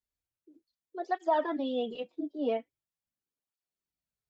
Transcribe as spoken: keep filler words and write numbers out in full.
मतलब ज़्यादा नहीं है ये, ठीक ही है।